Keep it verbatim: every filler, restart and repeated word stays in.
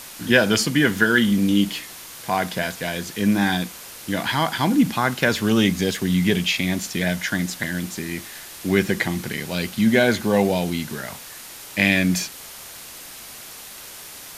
Yeah, this will be a very unique podcast, guys, in that, you know, how, how many podcasts really exist where you get a chance to have transparency with a company? Like, you guys grow while we grow. And